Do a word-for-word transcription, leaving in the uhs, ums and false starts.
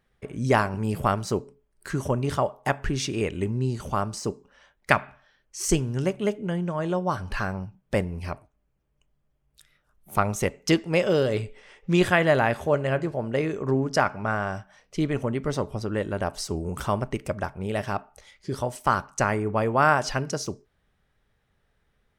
อย่างมีความสุขคือคนที่เขา appreciate หรือมีความสุขกับสิ่งเล็กๆน้อยๆระหว่างทางเป็นครับฟังเสร็จจึกไม่เอ่ยมีใครหลายๆคนนะครับที่ผมได้รู้จักมาที่เป็นคนที่ประสบความสำเร็จระดับสูงเขามาติดกับดักนี้แหละครับคือเขาฝากใจไว้ว่าฉันจะสุข